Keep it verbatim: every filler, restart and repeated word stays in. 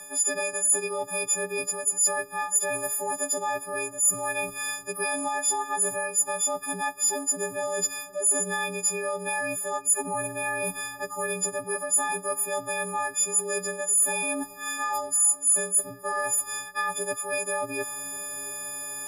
After the parade, there will be a